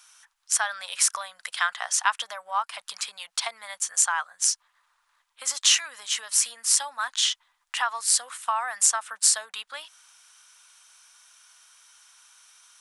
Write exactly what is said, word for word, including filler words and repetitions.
suddenly exclaimed the Countess, after their walk had continued ten minutes in silence. "Is it true that you have seen so much, traveled so far, and suffered so deeply?"